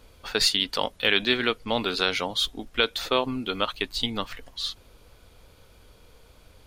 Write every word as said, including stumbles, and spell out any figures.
facilitant est le développement des agences ou plates-formes de marketing d'influence.